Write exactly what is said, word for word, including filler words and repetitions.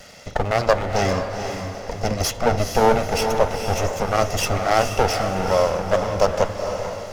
I comandano dei, degli esploditori che sono stati posizionati su in alto sul,